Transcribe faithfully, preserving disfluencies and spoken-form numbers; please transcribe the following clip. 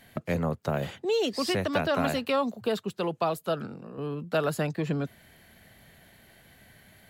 eno tai Niin, kun sitten mä törmäsinkin tai... jonkun keskustelupalstan tällaiseen kysymykseen.